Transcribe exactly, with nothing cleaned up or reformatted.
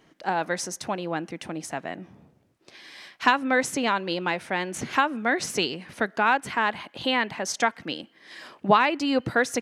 uh, verses twenty-one through twenty-seven. Have mercy on me, my friends. Have mercy, for God's hand has struck me. Why do you persecute